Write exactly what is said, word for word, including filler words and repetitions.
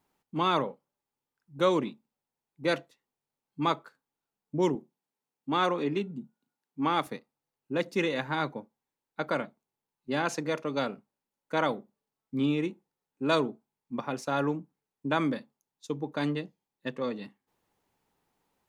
maaro, gawri, gerte, mak, mburu, maaro e liɗɗi, maafe, lacciri e haako, akara, yaasa gertogal, karaw, ñiiri, laru, mbahal salum, ndambe, suppu kanje e tooje.